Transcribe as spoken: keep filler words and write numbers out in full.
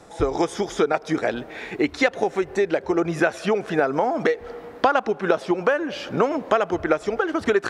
ressources naturelles. Et qui a profité de la colonisation finalement? Ben, pas la population belge, non, pas la population belge, parce que les